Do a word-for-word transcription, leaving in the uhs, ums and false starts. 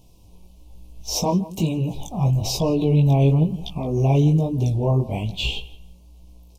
Some tin and a soldering iron are lying on the workbench.